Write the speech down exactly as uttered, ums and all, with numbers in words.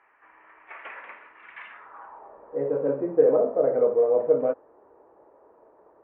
Este es el sistema para que lo puedan observar.